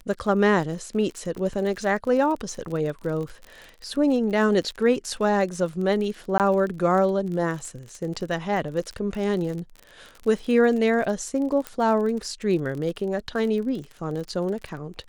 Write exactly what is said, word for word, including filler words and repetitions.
The clematis meets it with an exactly opposite way of growth, swinging down its great swags of many-flowered garland masses into the head of its companion, with here and there a single flowering streamer making a tiny wreath on its own account,